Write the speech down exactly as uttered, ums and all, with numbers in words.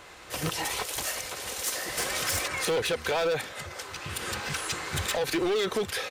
So, ich habe gerade auf die Uhr geguckt.